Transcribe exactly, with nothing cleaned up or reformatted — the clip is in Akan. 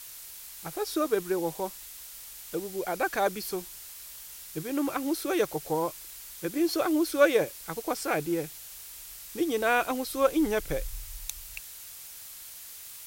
Afasuo bebree wɔ hɔ. Egugu adaka bi so. Ebinom ahosuo yɛ kɔkɔɔ. Ebi nso ahosuo yɛ akokɔsradeɛ. Ne nyinaa ahosuo nyɛ pɛ.